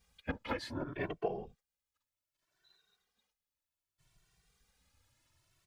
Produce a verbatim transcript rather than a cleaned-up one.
and placing it in a bowl.